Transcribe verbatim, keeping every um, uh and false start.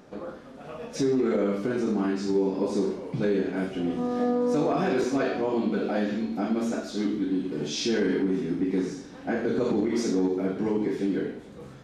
Two uh, friends of mine who will also play it after me. So I had a slight problem, but I I must absolutely share it with you because I, a couple of weeks ago I broke a finger.